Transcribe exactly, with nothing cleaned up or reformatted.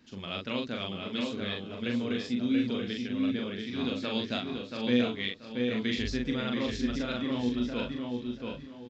insomma l'altra volta avevamo promesso che l'avremmo restituito, invece non l'abbiamo restituito, stavolta spero che spero invece settimana prossima sarà di nuovo tutto